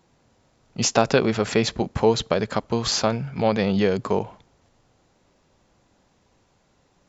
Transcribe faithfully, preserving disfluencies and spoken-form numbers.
it started with a Facebook post by the couple's son more than a year ago